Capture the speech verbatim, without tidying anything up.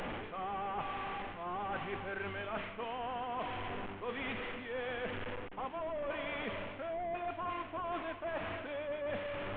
Agi per me lasciò dovizie, amori e le pompose feste